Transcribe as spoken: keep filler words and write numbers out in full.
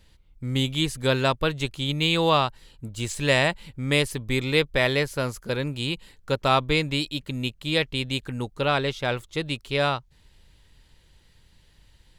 मिगी इस गल्ला पर जकीन नेईं होआ जिसलै में इस बिरले पैह्‌ले संस्करण गी कताबें दी इक निक्की हट्टी दी इक नुक्करा आह्‌ले शैल्फ च दिक्खेआ।